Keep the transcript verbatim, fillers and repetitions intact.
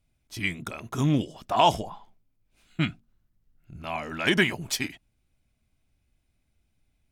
竟敢跟我搭话，哼，哪儿来的勇气？